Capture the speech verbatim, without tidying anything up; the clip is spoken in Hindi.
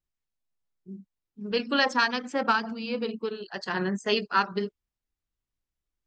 बिल्कुल अचानक से बात हुई है, बिल्कुल अचानक, सही आप बिल्कुल।